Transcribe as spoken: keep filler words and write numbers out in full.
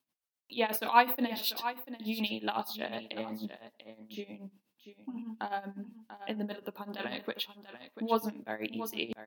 Yeah, so I finished, yeah, so I finished uni last year uni in, last year in June, June, mm-hmm. um, uh, in the middle of the pandemic, which, pandemic, which wasn't very easy. Wasn't very